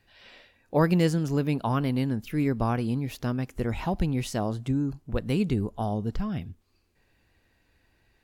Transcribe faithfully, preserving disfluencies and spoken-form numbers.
Organisms living on and in and through your body, in your stomach, that are helping your cells do what they do all the time.